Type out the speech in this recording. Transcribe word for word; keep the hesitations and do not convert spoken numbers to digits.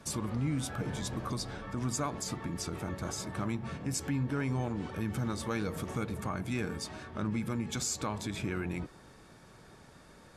sort of news pages because the results have been so fantastic. I mean, it's been going on in Venezuela for thirty-five years, and we've only just started here in England.